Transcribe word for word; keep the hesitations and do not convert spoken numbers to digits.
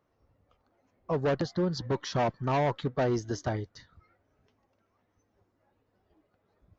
A Waterstones bookshop now occupies the site.